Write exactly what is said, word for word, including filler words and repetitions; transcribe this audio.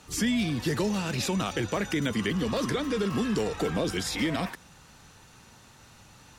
Sí, llegó a Arizona, el parque navideño más grande del mundo, con más de cien actos.